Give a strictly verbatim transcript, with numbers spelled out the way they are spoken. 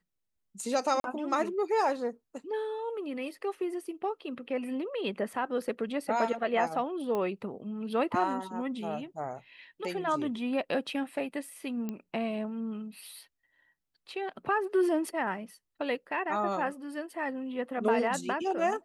Você já tava com mais de mil reais, né? Não, menina, é isso que eu fiz assim pouquinho, porque eles limitam, sabe? Você por dia, você pode Ah, avaliar só tá. uns oito, uns oito anúncios Ah, no tá, dia. tá. No final do Entendi. dia, eu tinha feito assim, é, uns. Tinha quase duzentos reais. Falei, caraca, Ah, quase duzentos reais um dia num trabalhado, dia, né? bacana.